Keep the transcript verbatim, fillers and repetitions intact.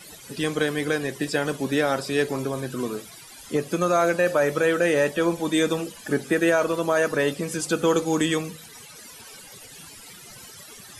A T M പ്രേമികളെ ഞെട്ടിച്ചാണ് പുതിയ R C I കൊണ്ടുവന്നിട്ടുള്ളത്. എത്തുന്നതാകട്ടെ വൈബ്രയുടെ ഏറ്റവും പുതിയതും കൃത്യതയാർന്നതുമായ ബ്രേക്കിംഗ് സിസ്റ്റത്തോടു കൂടിയും